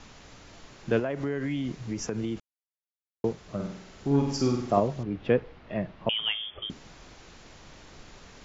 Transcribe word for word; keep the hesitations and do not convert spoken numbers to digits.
The library recently on Wu Zu Tao, Richard, and